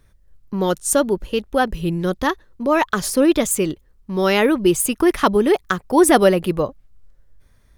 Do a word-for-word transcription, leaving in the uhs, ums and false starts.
মৎস্য বুফেত পোৱা ভিন্নতা বৰ আচৰিত আছিল! মই আৰু বেছিকৈ খাবলৈ আকৌ যাব লাগিব।